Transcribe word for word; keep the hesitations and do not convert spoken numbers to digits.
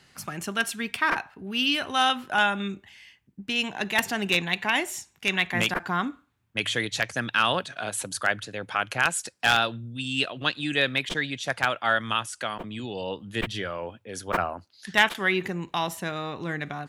Explain. So let's recap. We love um, being a guest on the Game Night Guys, game night guys dot com. Make, make sure you check them out. Uh, subscribe to their podcast. Uh, we want you to make sure you check out our Moscow Mule video as well. That's where you can also learn about